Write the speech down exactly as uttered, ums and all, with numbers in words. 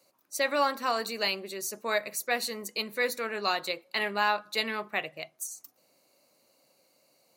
Several ontology languages support expressions in first-order logic and allow general predicates.